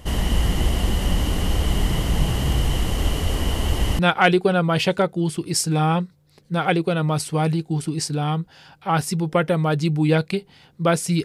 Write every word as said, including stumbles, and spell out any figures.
na alikuwa na mashaka kuhusu islam na alikuwa na maswali kuhusu islam. Asipopata majibu yake basi